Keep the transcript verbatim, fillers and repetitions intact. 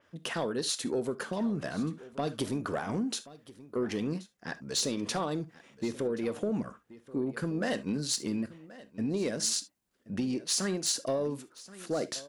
cowardice to overcome them by giving ground, urging, at the same time, the authority of Homer, who commends in Aeneas the science of flight,